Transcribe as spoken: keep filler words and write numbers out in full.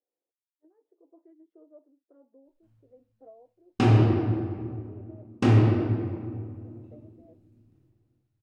Prático, porque existem os outros produtos que vêm próprios, que não tem,